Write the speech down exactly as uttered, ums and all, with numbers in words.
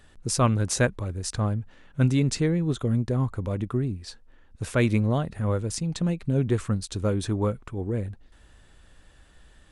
The sun had set by this time, and the interior was growing darker by degrees. The fading light, however, seemed to make no difference to those who worked or read.